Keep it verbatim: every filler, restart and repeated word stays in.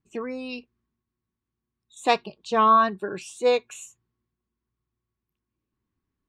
three, Second John verse six,